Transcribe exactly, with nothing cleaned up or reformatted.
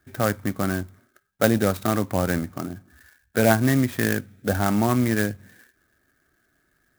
تایپ میکنه ولی داستان رو پاره میکنه. برهنه میشه، به حمام میره،